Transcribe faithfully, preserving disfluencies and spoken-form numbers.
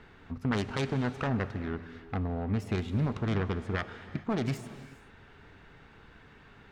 つまり対等に扱うんだというあのメッセージにも取れるわけですが、一方でリス